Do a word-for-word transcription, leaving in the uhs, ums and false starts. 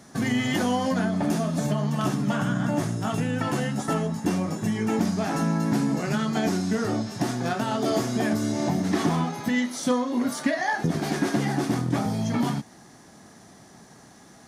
We don't have what's on my mind. A little mixed up, but I'm feeling fine. When I met a girl that I loved her, my heart beat so scared.